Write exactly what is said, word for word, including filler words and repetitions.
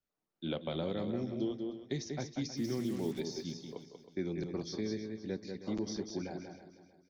La palabra mundo es aquí sinónimo de ciclo, de donde procede el adjetivo secular.